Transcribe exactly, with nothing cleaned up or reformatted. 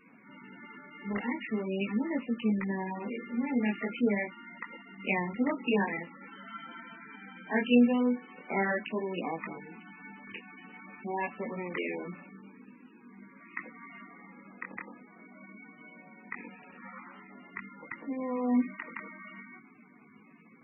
Well, actually, I wonder if we can, uh, we might have messed up here. Yeah, so let's be honest. Archangels are totally awesome. So that's what we're going to do. Um,